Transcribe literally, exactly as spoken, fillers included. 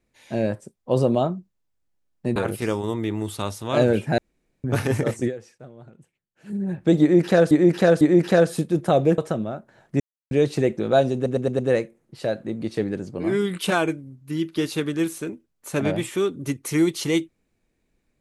Evet. O zaman ne Her diyoruz? firavunun bir Musa'sı Evet. vardır. Her Musa'sı gerçekten vardır. Peki Ülker, Ülker, Ülker sütlü tablet ama diyor çilekli mi? Bence de, de, de, de- direkt işaretleyip geçebiliriz bunu. Ülker deyip geçebilirsin. Sebebi Evet. şu, di- trio çilek